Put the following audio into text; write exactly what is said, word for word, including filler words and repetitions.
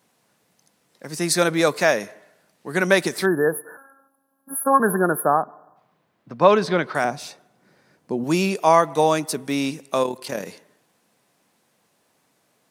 Everything's going to be okay. We're going to make it through this. The storm isn't going to stop. The boat is going to crash. But we are going to be okay.